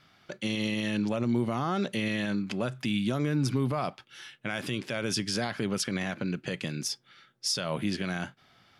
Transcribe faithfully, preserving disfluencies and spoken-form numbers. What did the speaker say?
and let them move on and let the youngins move up. And I think that is exactly what's going to happen to Pickens. So he's going to